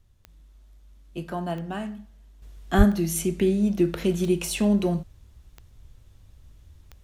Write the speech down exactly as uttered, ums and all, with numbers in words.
Et qu'en Allemagne, un de ces pays de prédilection dont